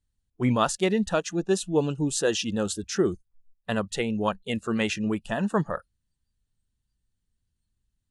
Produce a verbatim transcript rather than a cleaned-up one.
We must get in touch with this woman who says she knows the truth and obtain what information we can from her.